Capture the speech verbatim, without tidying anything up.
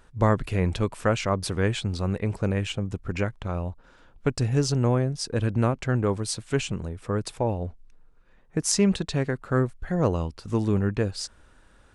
Barbicane took fresh observations on the inclination of the projectile, but to his annoyance it had not turned over sufficiently for its fall. It seemed to take a curve parallel to the lunar disk.